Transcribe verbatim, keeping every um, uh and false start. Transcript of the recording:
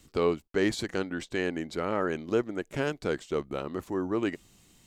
those basic understandings are and live in the context of them if we're really